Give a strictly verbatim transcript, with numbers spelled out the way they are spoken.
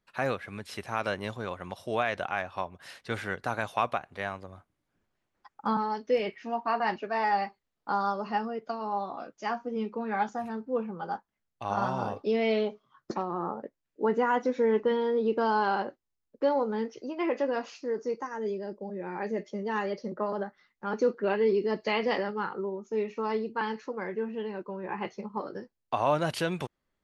还有什么其他的？您会有什么户外的爱好吗？就是大概滑板这样子吗？啊，对，除了滑板之外，啊，我还会到家附近公园儿散散步什么的。啊，哦，因为呃，我家就是跟一个跟我们应该是这个市最大的一个公园儿，而且评价也挺高的，然后就隔着一个窄窄的马路，所以说一般出门儿就是那个公园儿，还挺好的。哦，那真不。